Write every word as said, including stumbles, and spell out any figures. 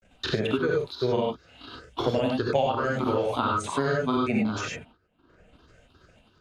så kommer inte bara gå chanser att vinna sig.